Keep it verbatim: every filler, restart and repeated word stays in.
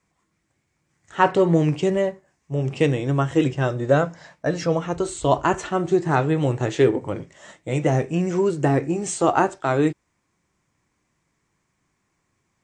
حتی ممکنه ممکنه اینو من خیلی کم دیدم، ولی شما حتی ساعت هم توی تقویم منتشر بکنید. یعنی در این روز در این ساعت قراره